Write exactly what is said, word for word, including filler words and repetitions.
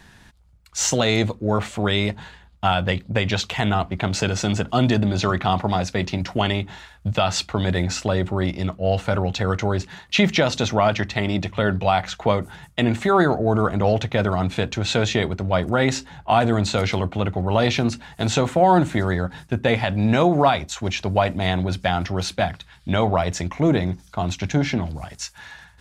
slave or free. Uh, they, they just cannot become citizens. It undid the Missouri Compromise of eighteen twenty, thus permitting slavery in all federal territories. Chief Justice Roger Taney declared blacks, quote, an inferior order and altogether unfit to associate with the white race, either in social or political relations, and so far inferior that they had no rights which the white man was bound to respect, no rights including constitutional rights.